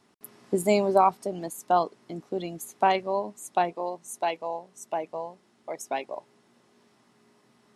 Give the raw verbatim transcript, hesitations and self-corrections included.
His name was often misspelt, including Spiegel, Spiegel, Spiegel, Spiegel, or Spiegel.